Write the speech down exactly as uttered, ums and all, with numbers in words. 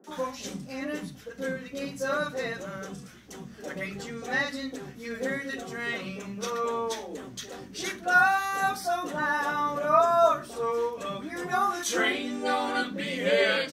Entered through the gates of heaven. Can't you imagine you heard the train blow? She blows so loud, oh so low. You know the train gonna be here